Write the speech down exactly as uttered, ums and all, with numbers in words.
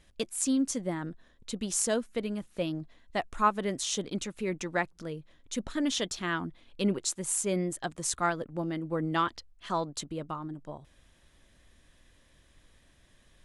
It seemed to them to be so fitting a thing that Providence should interfere directly to punish a town in which the sins of the Scarlet Woman were not held to be abominable.